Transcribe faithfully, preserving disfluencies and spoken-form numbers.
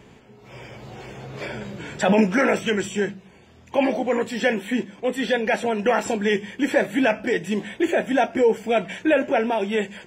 Ça m'a gueule dans yeux, monsieur. Comment comprendre une petite jeune fille, une petite jeune garçon dans l'assemblée, il fait ville à paix, il fait ville à paix offrande, l'elle pour le marier,